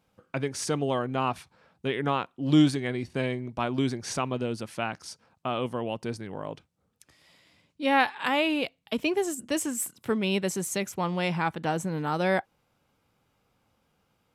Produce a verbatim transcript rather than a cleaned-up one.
I think, similar enough that you're not losing anything by losing some of those effects uh, over Walt Disney World. Yeah, I I think this is this is for me, this is six one way, half a dozen another.